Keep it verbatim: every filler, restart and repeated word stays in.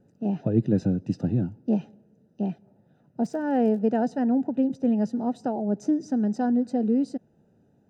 Ja. Og ikke lade sig distrahere. Ja, ja. Og så øh, vil der også være nogle problemstillinger, som opstår over tid, som man så er nødt til at løse.